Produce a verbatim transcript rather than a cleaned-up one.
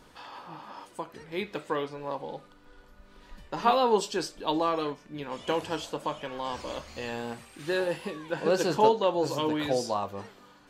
I fucking hate the Frozen level. The hot level's just a lot of, you know, don't touch the fucking lava. Yeah. The, the, well, the cold the, level's always... the cold lava.